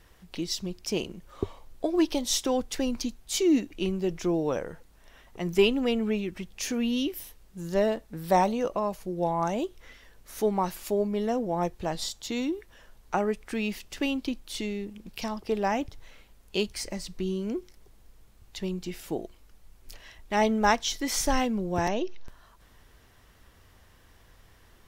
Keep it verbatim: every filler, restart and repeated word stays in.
gives me ten. Or we can store twenty-two in the drawer. And then when we retrieve the value of y for my formula y plus two, I retrieve twenty-two, calculate x as being twenty-four. Now in much the same way,